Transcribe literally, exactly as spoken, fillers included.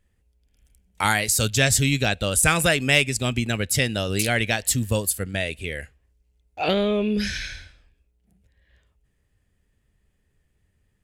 All right, so Jess, who you got though? It sounds like Meg is gonna be number ten though. You already got two votes for Meg here. Um,